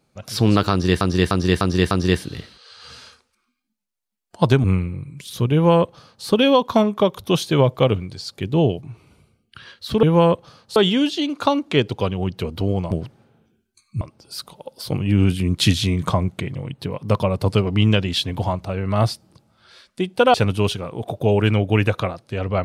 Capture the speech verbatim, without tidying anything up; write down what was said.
そんな感じです、感じです、感じです、感じです、感じですね。まあでも、うん、それは、それは感覚としてわかるんですけど、それは、それは友人関係とかにおいてはどうなのなんですか？その友人、知人関係においては。だから例えばみんなで一緒にご飯食べますって言ったら、社の上司が、ここは俺のおごりだからってやる場合